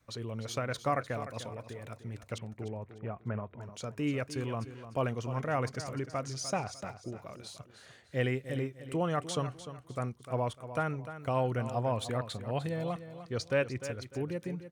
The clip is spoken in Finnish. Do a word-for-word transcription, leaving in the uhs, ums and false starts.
silloin, jos sä edes karkealla tasolla tiedät, mitkä sun tulot ja menot on. Sä tiedät silloin, paljonko sun on realistista ylipäätänsä säästää kuukaudessa. Eli, eli tuon jakson, tämän, avaus, tämän kauden avausjakson ohjeilla, jos teet itsellesi budjetin,